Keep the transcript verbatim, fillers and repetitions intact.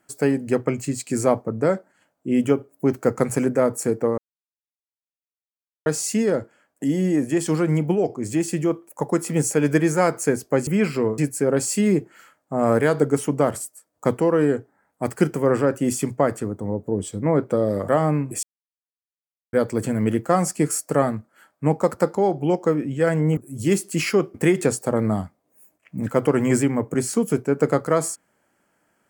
стоит геополитический Запад, да, и идет попытка консолидации этого. Россия, и здесь уже не блок, здесь идет в какой-то степени солидаризация с позицией России ряда государств, которые открыто выражают ей симпатии в этом вопросе. Ну, это Иран, ряд латиноамериканских стран. Но как такого блока я не... Есть еще третья сторона, которая неизменно присутствует. Это как раз